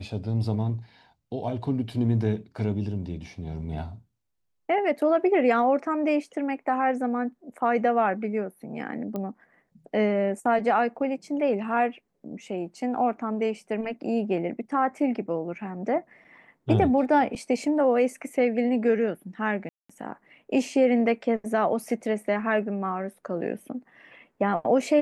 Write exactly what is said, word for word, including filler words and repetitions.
yaşadığım zaman o alkol rutinimi de kırabilirim diye düşünüyorum ya. Evet, olabilir. Yani ortam değiştirmekte her zaman fayda var, biliyorsun yani bunu. Ee, sadece alkol için değil, her şey için ortam değiştirmek iyi gelir. Bir tatil gibi olur hem de. Bir de Evet. burada işte şimdi o eski sevgilini görüyorsun her gün mesela. İş yerinde keza o strese her gün maruz kalıyorsun. Yani o